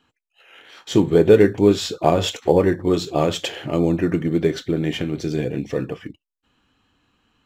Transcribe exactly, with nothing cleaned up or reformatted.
So whether it was asked or it was asked, I wanted to give you the explanation which is here in front of you.